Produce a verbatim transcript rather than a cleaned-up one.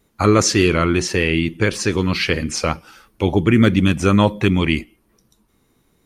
Alla sera, alle sei, perse conoscenza, poco prima di mezzanotte morì.